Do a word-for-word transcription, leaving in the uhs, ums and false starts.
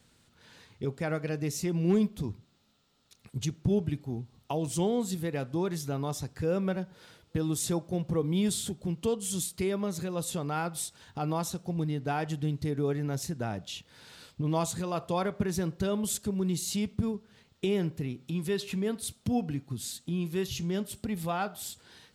Eu quero agradecer muito de público aos onze vereadores da nossa Câmara pelo seu compromisso com todos os temas relacionados à nossa comunidade do interior e na cidade. No nosso relatório, apresentamos que o município, entre investimentos públicos e investimentos privados,